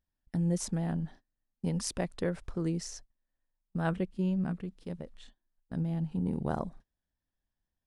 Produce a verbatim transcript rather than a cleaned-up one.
and this man, the inspector of police, Mavriky Mavrikyevich, a man he knew well.